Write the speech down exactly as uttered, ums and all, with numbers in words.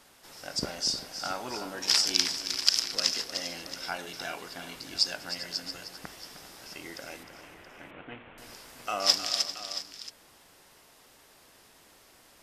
That's nice. A uh, little emergency blanket thing. I highly doubt we're going to need to use that for any reason, but I figured I'd bring it with me. Um,